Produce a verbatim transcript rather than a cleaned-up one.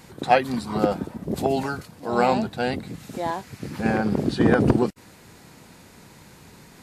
tightens the holder around okay. the tank. Yeah. And so you have to look